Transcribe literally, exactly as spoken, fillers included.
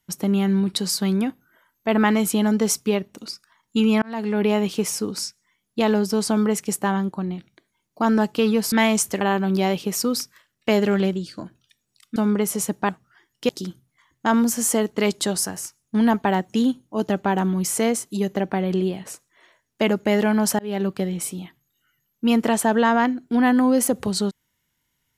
tenían mucho sueño, permanecieron despiertos y vieron la gloria de Jesús y a los dos hombres que estaban con él. Cuando aquellos maestros hablaron ya de Jesús, Pedro le dijo: los hombres se separaron, ¿qué aquí? Vamos a hacer tres chozas, una para ti, otra para Moisés y otra para Elías. Pero Pedro no sabía lo que decía. Mientras hablaban, una nube se posó